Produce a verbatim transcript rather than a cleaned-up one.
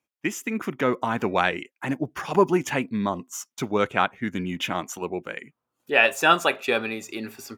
this thing could go either way, and it will probably take months to work out who the new chancellor will be. Yeah, it sounds like Germany's in for some